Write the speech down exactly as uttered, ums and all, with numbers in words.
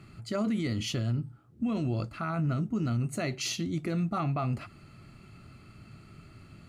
焦的眼神问我他能不能再吃一根棒棒糖。